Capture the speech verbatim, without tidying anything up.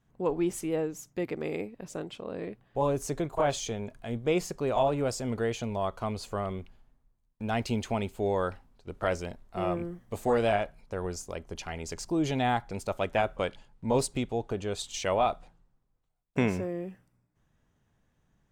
what we see as bigamy, essentially? Well, it's a good question. I mean, basically, all U S immigration law comes from nineteen twenty-four to the present. Um, mm. Before that, there was like the Chinese Exclusion Act and stuff like that, but most people could just show up. Hmm. I see.